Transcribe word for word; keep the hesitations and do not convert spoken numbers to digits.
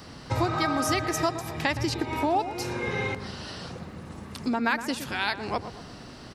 Und die Musik, es wird kräftig geprobt. Man mag sich fragen, ob